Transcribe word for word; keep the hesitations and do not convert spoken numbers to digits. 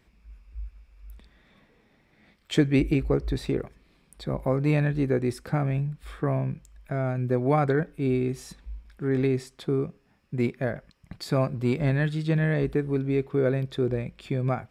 should be equal to zero. So all the energy that is coming from uh, the water is released to the air. So the energy generated will be equivalent to the Q max.